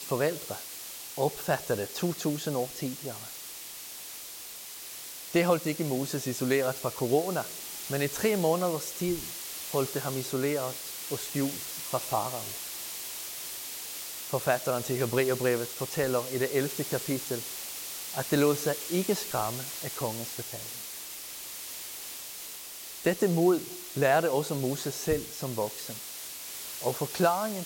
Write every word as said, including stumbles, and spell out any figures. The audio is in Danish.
forældre opfatter det to tusind år tidligere. Det holdt ikke Moses isoleret fra corona, men i tre måneders tid holdt det ham isoleret og skjult fra faraon. Forfatteren til Hebræerbrevet fortæller i det ellevte kapitel, at det lod sig ikke skræmme af kongens befaling. Dette mod lærte også Moses selv som voksen, og forklaringen